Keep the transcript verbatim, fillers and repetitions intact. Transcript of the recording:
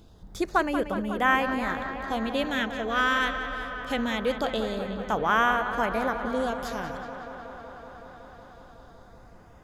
ที่พลอยมาอยู่ตรงนี้ได้เนี่ยพลอยไม่ได้มาเพราะว่าพลอยมาด้วยตัวเองแต่ว่าพลอยได้รับเลือกค่ะ